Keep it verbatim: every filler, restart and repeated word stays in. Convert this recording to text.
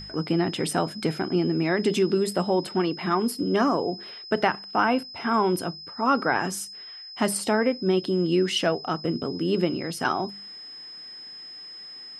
looking at yourself differently in the mirror. Did you lose the whole twenty pounds? No, but that five pounds of progress has started making you show up and believe in yourself.